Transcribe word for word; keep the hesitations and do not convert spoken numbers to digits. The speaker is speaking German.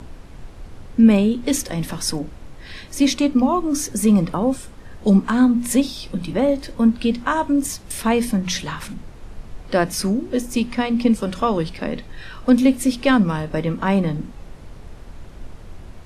May ist einfach so. Sie steht morgens singend auf, umarmt sich und die Welt und geht abends pfeifend schlafen. Dazu ist sie kein Kind von Traurigkeit und legt sich gern mal bei dem einen